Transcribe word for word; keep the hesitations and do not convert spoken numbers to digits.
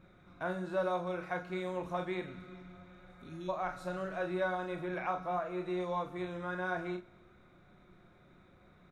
أنزله الحكيم الخبير، وأحسن الأديان في العقائد وفي المناهي.